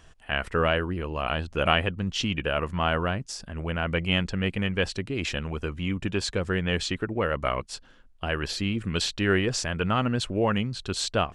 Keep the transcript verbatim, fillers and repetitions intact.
After I realized that I had been cheated out of my rights, and when I began to make an investigation with a view to discovering their secret whereabouts, I received mysterious and anonymous warnings to stop